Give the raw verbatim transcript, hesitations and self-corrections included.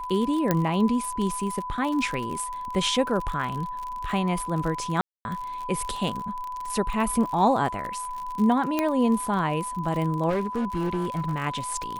eighty or ninety species of pine trees, the sugar pine, Pinus lambertiana, is king, surpassing all others, not merely in size, but in lordly beauty and majesty.